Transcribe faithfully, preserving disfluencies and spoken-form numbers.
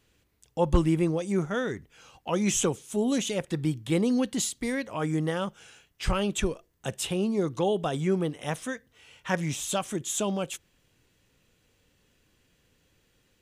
or believing what you heard? Are you so foolish after beginning with the Spirit? Are you now trying to attain your goal by human effort? Have you suffered so much